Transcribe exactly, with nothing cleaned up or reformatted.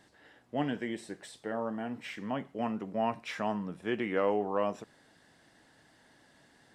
one of these experiments you might want to watch on the video rather